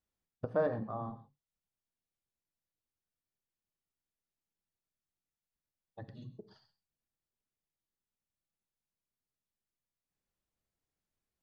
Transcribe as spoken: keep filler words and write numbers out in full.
انت فاهم؟ اه. اكيد.